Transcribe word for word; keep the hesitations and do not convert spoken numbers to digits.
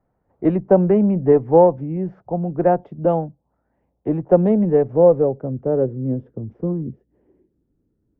Ele também me devolve isso como gratidão. Ele também me devolve, ao cantar as minhas canções,